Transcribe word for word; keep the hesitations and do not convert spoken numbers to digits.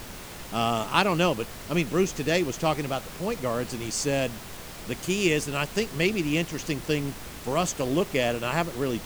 Uh, I don't know, but I mean, Bruce today was talking about the point guards, and he said the key is, and I think maybe the interesting thing for us to look at, and I haven't really